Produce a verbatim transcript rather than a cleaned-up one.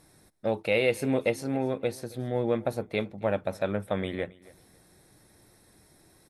Ok, ese es muy, ese es muy, ese es un muy buen pasatiempo para pasarlo en familia.